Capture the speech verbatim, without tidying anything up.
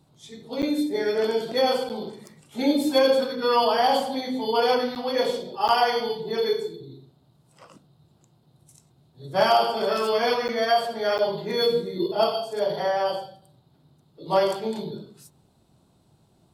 She pleased him and his guest. And King said to the girl, ask me for whatever you wish, and I will give it to you. He vowed to her, whatever you ask me, I will give you up to half of my kingdom.